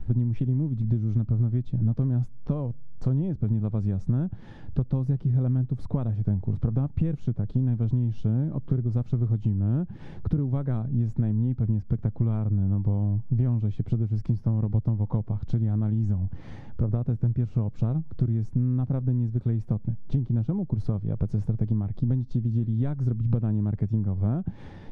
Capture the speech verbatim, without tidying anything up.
nie musieli mówić, gdyż już na pewno wiecie. Natomiast to, co nie jest pewnie dla was jasne, to to, z jakich elementów składa się ten kurs, prawda? Pierwszy taki, najważniejszy, od którego zawsze wychodzimy, który, uwaga, jest najmniej pewnie spektakularny, no bo wiąże się przede wszystkim z tą robotą w okopach, czyli analizą, prawda? To jest ten pierwszy obszar, który jest naprawdę niezwykle istotny. Dzięki naszemu kursowi A P C Strategii Marki będziecie wiedzieli, jak zrobić badanie marketingowe,